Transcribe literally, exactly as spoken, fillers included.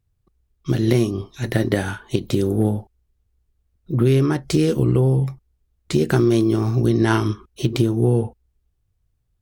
maleng adada idye wor. Dwe ma tye olu tye ka menyo wi nam idye wor.